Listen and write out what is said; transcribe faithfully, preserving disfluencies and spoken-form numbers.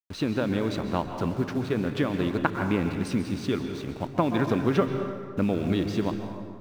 现在没有想到怎么会出现呢这样的一个大面积的信息泄露的情况，到底是怎么回事？那么我们也希望